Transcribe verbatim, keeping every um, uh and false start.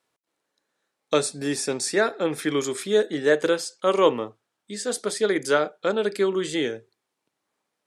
Es llicencià en Filosofia i Lletres a Roma i s'especialitzà en arqueologia.